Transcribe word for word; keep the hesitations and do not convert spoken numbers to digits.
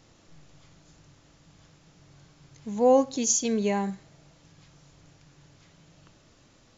волки семья